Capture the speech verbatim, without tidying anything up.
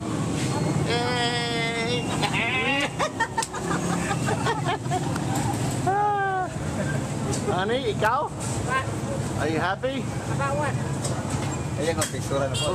Yay! Honey, ikaw? What? Are you happy? About what? Ayan ko, picture na po.